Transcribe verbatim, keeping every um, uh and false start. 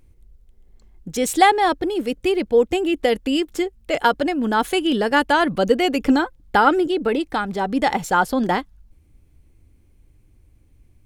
जिसलै में अपनी वित्ती रिपोर्टें गी तरतीब च ते अपने मुनाफे गी लगातार बधदे दिक्खनां तां मिगी बड़ी कामयाबी दा ऐह्सास होंदा ऐ।